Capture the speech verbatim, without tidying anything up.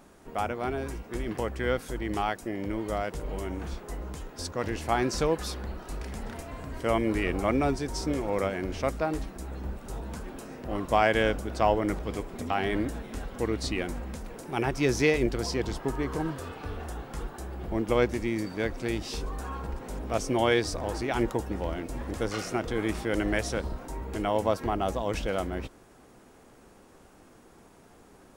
Badewanne, ich bin Importeur für die Marken Nougat und Scottish Fine Soaps. Firmen, die in London sitzen oder in Schottland und beide bezaubernde Produktreihen produzieren. Man hat hier sehr interessiertes Publikum und Leute, die wirklich was Neues auch sich angucken wollen. Und das ist natürlich für eine Messe genau, was man als Aussteller möchte.